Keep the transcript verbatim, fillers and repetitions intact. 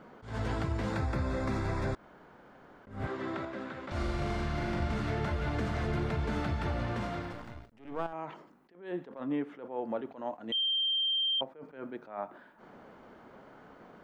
Joliba T V jabarani filɛbaw Mali kɔnɔ ani fɛn fɛn bɛ ka